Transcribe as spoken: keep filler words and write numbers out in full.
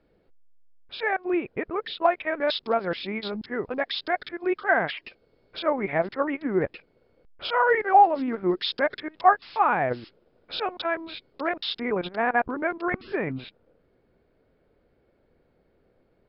Sadly, it looks like M S Brothers Season two unexpectedly crashed, so we have to redo it. Sorry to all of you who expected Part five. Sometimes, Brent Steele is bad at remembering things.